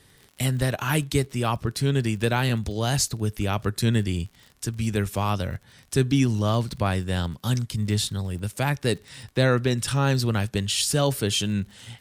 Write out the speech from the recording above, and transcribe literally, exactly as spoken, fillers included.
and that I get the opportunity, that I am blessed with the opportunity to be their father, to be loved by them unconditionally. The fact that there have been times when I've been selfish and